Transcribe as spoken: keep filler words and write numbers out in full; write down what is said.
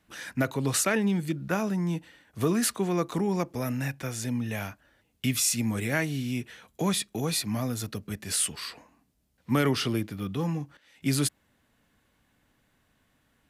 На колосальнім віддаленні вилискувала кругла планета Земля, і всі моря її ось-ось мали затопити сушу. Ми рушили йти додому і зустріли